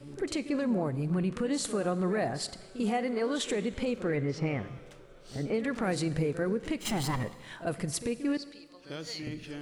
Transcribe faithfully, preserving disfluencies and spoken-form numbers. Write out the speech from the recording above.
A particular morning, when he put his foot on the rest, he had an illustrated paper in his hand, an enterprising paper with pictures in it of conspicuous people and things.